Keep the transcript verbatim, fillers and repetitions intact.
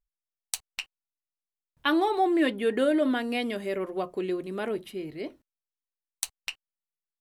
Ang'o momiyo jodolo mang'eny ohero rwako lewni marochere?